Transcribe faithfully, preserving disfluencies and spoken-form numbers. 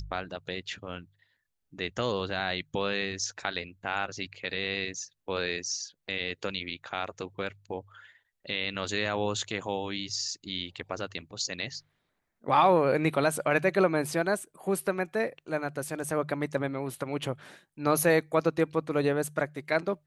espalda, pecho, de todo. O sea, ahí puedes calentar si quieres, puedes eh, tonificar tu cuerpo. Eh, no sé a vos qué hobbies y qué pasatiempos tenés. Wow, Nicolás, ahorita que lo mencionas, justamente la natación es algo que a mí también me gusta mucho. No sé cuánto tiempo tú lo lleves practicando,